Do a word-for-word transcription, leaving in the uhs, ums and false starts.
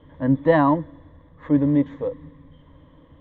and down through the midfoot.